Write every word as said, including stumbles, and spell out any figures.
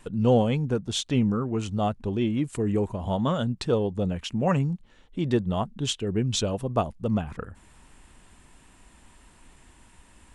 Knowing that the steamer was not to leave for Yokohama until the next morning, he did not disturb himself about the matter.